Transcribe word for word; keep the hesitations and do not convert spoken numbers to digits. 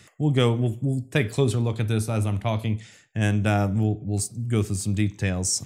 we'll go, we'll, we'll take a closer look at this as I'm talking, and uh, we'll, we'll go through some details.